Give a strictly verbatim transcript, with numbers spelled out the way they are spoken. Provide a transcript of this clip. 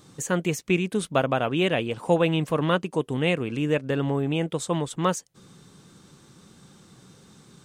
Santi Espíritus Bárbara Viera y el joven informático tunero y líder del movimiento Somos Más